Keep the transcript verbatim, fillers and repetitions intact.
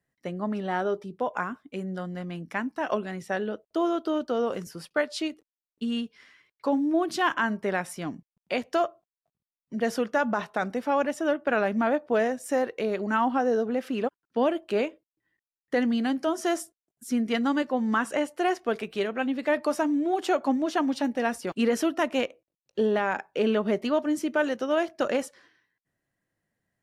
Tengo mi lado tipo A, en donde me encanta organizarlo todo, todo, todo en su spreadsheet y con mucha antelación. Esto resulta bastante favorecedor, pero a la misma vez puede ser eh, una hoja de doble filo porque termino entonces sintiéndome con más estrés porque quiero planificar cosas mucho, con mucha, mucha antelación. Y resulta que la, el objetivo principal de todo esto es